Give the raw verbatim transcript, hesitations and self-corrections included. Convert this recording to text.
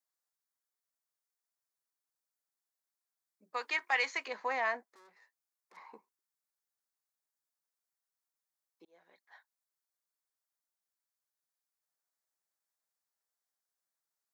Porque parece que fue antes. Sí, es verdad.